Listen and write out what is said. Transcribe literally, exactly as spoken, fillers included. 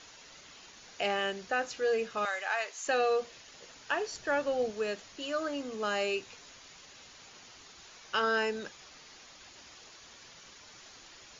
And that's really hard. I, so I struggle with feeling like I'm